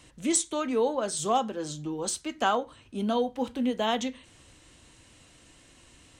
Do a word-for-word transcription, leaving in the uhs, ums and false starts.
vistoriou as obras do hospital e, na oportunidade,